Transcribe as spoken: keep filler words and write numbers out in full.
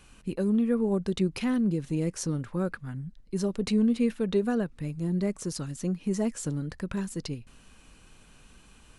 The only reward that you can give the excellent workman is opportunity for developing and exercising his excellent capacity.